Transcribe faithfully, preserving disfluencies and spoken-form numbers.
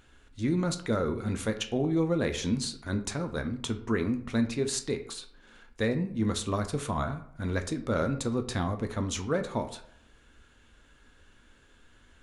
You must go and fetch all your relations and tell them to bring plenty of sticks. Then you must light a fire and let it burn till the tower becomes red hot.